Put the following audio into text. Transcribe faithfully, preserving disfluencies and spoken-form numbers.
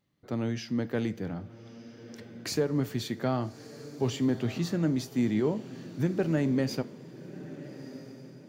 κατανοήσουμε καλύτερα. Ξέρουμε φυσικά πως η συμμετοχή σε ένα μυστήριο δεν περνάει μέσα